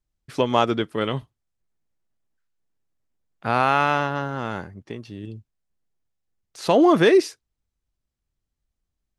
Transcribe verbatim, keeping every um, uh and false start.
Inflamado depois, não? Ah, entendi. Só uma vez?